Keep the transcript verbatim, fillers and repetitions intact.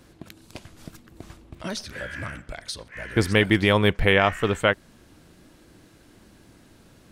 I still have nine packs of batteries. Because maybe the only payoff for the fact